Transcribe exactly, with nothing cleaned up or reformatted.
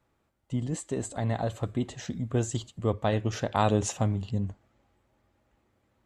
Die Liste ist eine alphabetische Übersicht über bayerische Adelsfamilien.